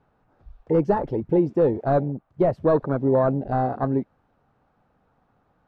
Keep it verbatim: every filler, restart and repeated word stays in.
Exactly, please do. Um, yes, welcome everyone. Uh, I'm Luke.